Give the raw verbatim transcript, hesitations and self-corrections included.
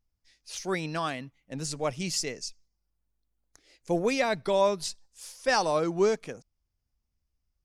three nine, and this is what he says. For we are God's fellow workers.